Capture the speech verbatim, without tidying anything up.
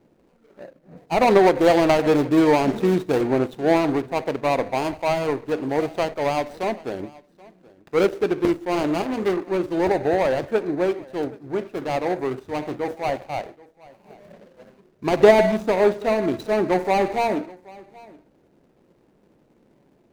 I don't know what Dale and I are going to do on Tuesday when it's warm. We're talking about a bonfire, getting the motorcycle out, something. But it's going to be fun. I remember as a little boy, I couldn't wait until winter got over so I could go fly a kite. My dad used to always tell me, son, go fly a kite.